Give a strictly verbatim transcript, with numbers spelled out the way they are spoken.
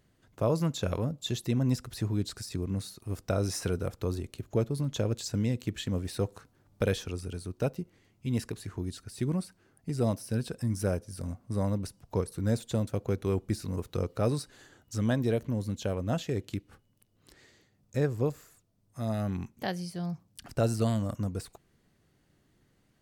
Това означава, че ще има ниска психологическа сигурност в тази среда, в този екип, което означава, че самия екип ще има висок прешър за резултати и ниска психологическа сигурност и зоната се нарича anxiety зона, зона на безпокойство. Не е случайно това, което е описано в този казус. За мен директно означава нашия екип е в ам, тази зона. В тази зона на, на безпокойство.